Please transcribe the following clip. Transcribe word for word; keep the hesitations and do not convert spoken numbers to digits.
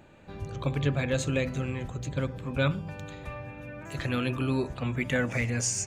Computer virus হলো এক ধরনের ক্ষতিকারক প্রোগ্রাম। এখানে অনেকগুলো কম্পিউটার ভাইরাস